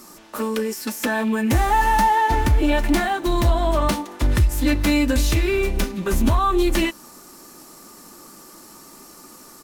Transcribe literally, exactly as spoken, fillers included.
Колись усе мене, як не було, сліпі дощі, безмовні діти.